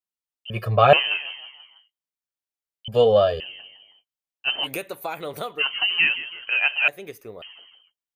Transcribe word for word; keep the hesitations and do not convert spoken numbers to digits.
If you combine, but like, you get the final number. I think it's too much.